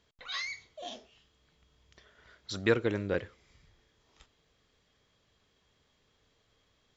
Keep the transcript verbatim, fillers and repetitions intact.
сбер календарь